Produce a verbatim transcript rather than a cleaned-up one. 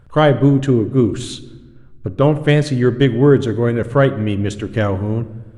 Cry boo to a goose. But don't fancy your big words are going to frighten me, Mister Calhoun.